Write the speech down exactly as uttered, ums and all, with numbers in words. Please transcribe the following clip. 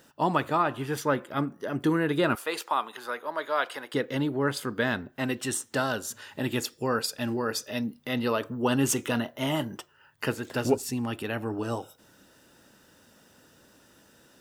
oh my God, you're just like, I'm I'm doing it again. I'm facepalming because like, oh my God, can it get any worse for Ben? And it just does. And it gets worse and worse. And, and you're like, when is it going to end? Because it doesn't well, seem like it ever will.